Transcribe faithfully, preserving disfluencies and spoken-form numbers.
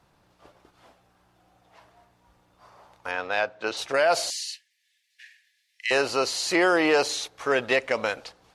And that distress is a serious predicament.